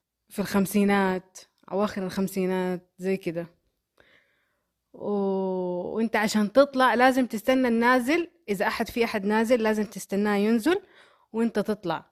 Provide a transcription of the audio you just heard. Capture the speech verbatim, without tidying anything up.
في الخمسينات، أواخر الخمسينات زي كده. و... وانت عشان تطلع لازم تستنى النازل، إذا أحد في أحد نازل لازم تستناه ينزل وانت تطلع.